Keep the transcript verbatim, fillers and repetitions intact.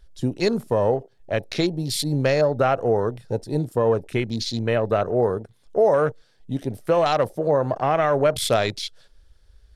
to info at k b c mail dot org. That's info at k b c mail dot org. Or you can fill out a form on our website